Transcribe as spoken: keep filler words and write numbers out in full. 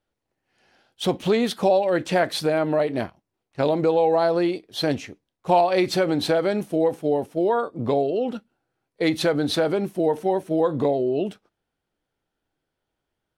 So please call or text them right now. Tell them Bill O'Reilly sent you. Call eight seven seven, four four four, GOLD, eight seven seven, four four four, GOLD.